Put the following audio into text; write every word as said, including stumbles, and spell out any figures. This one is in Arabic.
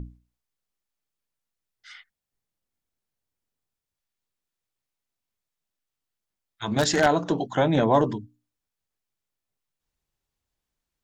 طب ماشي، ايه علاقته باوكرانيا برضه؟